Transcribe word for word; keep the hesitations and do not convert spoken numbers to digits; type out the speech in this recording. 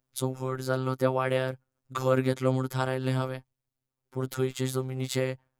चौफट जाल्लो त्या वाड्यार घर घेतलो म्हूण थारायल्लें हांवें, पूण थंयचे जमनीचे